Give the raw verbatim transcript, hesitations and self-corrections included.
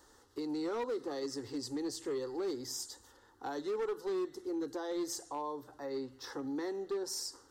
In the early days of his ministry at least, uh, you would have lived in the days of a tremendous